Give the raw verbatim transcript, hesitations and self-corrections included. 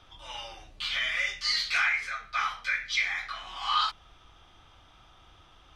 Okay, this guy's about to jack off.